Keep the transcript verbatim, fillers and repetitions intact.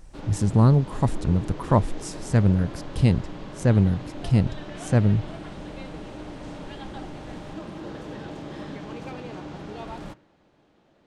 Missus Lionel Crofton of the Crofts, Sevenoaks, Kent, Sevenoaks, Kent, seven.